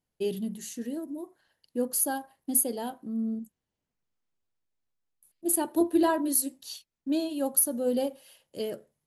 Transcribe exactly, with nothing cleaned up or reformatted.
değerini düşürüyor mu? Yoksa mesela hmm, mesela popüler müzik mi yoksa böyle e,